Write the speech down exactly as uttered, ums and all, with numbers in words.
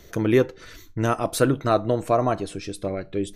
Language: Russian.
лет на абсолютно одном формате существовать. То есть